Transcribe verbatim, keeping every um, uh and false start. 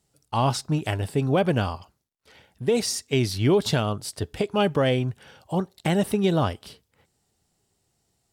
Ask Me Anything webinar. This is your chance to pick my brain on anything you like.